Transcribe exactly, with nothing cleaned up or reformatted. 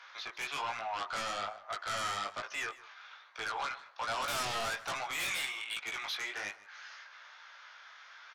Entonces eso vamos a cada, a cada partido. Pero bueno, por ahora estamos bien y, y queremos seguir eh,